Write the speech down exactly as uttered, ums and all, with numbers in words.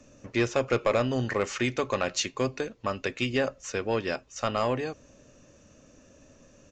Empieza preparando un refrito con achicote, mantequilla, cebolla, zanahoria.